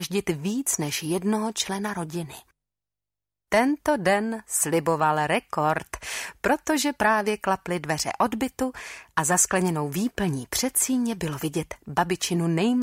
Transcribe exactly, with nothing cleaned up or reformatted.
vždyť víc než jednoho člena rodiny. Tento den sliboval rekord, protože právě klaply dveře od bytu a za skleněnou výplní předsíně bylo vidět babičinu nejmladší